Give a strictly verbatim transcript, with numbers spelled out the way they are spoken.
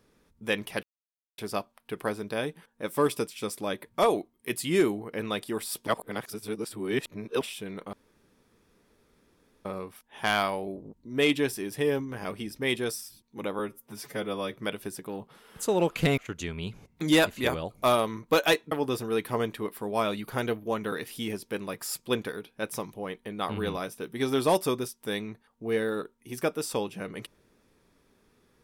then catches up to present day. At first, it's just like, oh, it's you, and like you're spoken access to the situation of, of how Magus is him, how he's Magus, whatever. It's this kind of like metaphysical. It's a little character doomy, yeah, if you yeah. will. Um, but I, Marvel doesn't really come into it for a while. You kind of wonder if he has been like splintered at some point and not mm-hmm. realized it, because there's also this thing where he's got this soul gem and